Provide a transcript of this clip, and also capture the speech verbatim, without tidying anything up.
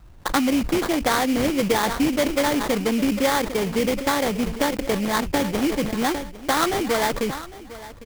अमरीकी सरकार ने विद्यार्थियों पर पढ़ाई संबंधी बिहार के जिले धारा की घट करने जनहित दियां तामें बड़ा